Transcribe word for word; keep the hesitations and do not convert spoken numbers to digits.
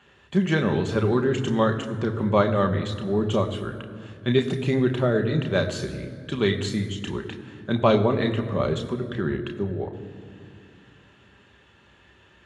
Two generals had orders to march with their combined armies towards Oxford, and if the king retired into that city, to lay siege to it, and by one enterprise put a period to the war.